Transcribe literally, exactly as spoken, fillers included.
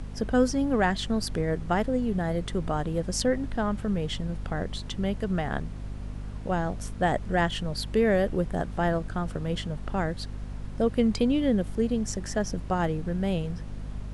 Supposing a rational spirit vitally united to a body of a certain conformation of parts to make a man, whilst that rational spirit, with that vital conformation of parts, though continued in a fleeting successive body, remains,